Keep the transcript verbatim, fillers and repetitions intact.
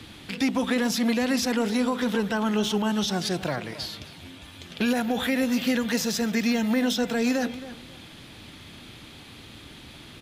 tipo que eran similares a los riesgos que enfrentaban los humanos ancestrales. Las mujeres dijeron que se sentirían menos atraídas